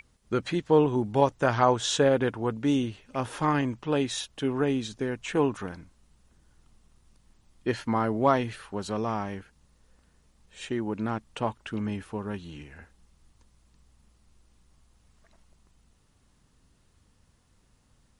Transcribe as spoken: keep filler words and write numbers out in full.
The people who bought the house said it would be a fine place to raise their children. If my wife was alive, she would not talk to me for a year.